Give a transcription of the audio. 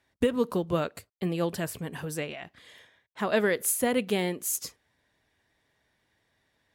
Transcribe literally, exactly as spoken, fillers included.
biblical book in the Old Testament, Hosea. However, it's set against